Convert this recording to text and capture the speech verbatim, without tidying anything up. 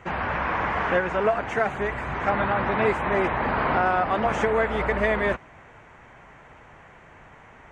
There is a lot of traffic coming underneath me. Uh, I'm not sure whether you can hear me.